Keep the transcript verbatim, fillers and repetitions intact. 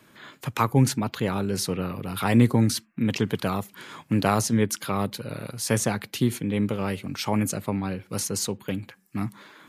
Verpackungsmaterial ist oder, oder Reinigungsmittelbedarf. Und da sind wir jetzt gerade äh, sehr, sehr aktiv in dem Bereich und schauen jetzt einfach mal, was das so bringt. Ne?